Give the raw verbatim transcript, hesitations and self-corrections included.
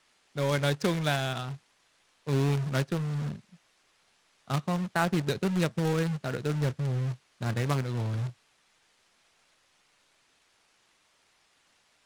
Rồi, nói chung là ừ, nói chung à, không, tao thì đợi tốt nghiệp thôi, tao đợi tốt nghiệp thôi, là lấy bằng được rồi.